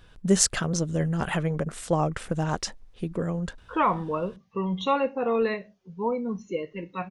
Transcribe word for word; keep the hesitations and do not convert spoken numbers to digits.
This comes of their not having been flogged for that, he groaned. Cromwell pronunciò le parole "Voi non siete il